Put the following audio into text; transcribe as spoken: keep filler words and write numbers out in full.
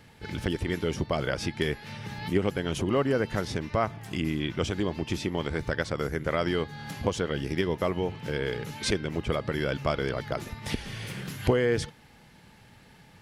el fallecimiento de su padre, así que Dios lo tenga en su gloria, descanse en paz, y lo sentimos muchísimo desde esta casa, desde Gente Radio. José Reyes y Diego Calvo eh, sienten mucho la pérdida del padre del alcalde. Pues